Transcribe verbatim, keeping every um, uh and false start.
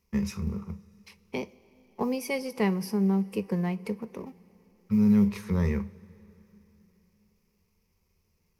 ね、そんなの。え、お店自体もそんな大きくないってこと？そんなに大きくないよ。